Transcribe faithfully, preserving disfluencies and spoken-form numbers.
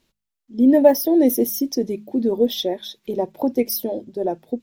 L'innovation nécessite des coûts de recherche et la protection de la propriété.